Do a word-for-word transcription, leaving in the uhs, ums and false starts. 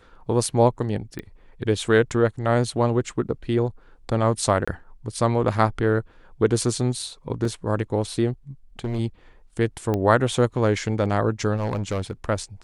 of a small community. It is rare to recognize one which would appeal to an outsider, but some of the happier witticisms of this article seem to me fit for wider circulation than our journal enjoys at present.